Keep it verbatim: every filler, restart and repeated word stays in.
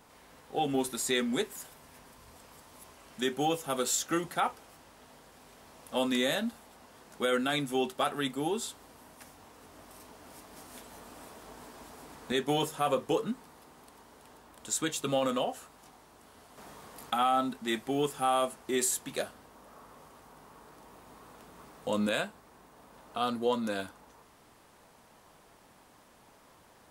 almost the same width. They both have a screw cap on the end where a nine volt battery goes. They both have a button to switch them on and off, and they both have a speaker, one there and one there.